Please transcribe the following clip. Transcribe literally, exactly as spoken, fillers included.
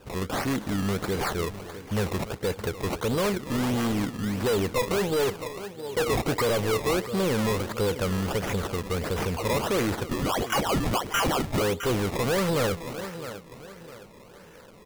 Алексей и имеет версию ноль точка пять точка ноль, и я ее попробовал. Эта штука работает, ну, можно сказать, там не совсем, сколько не совсем хорошо, если пользоваться можно.